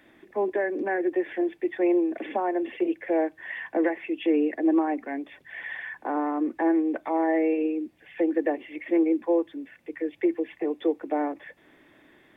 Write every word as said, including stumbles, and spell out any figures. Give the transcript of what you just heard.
People don't know the difference between asylum seeker, a refugee, and a migrant. Um, and I think that that is extremely important because people still talk about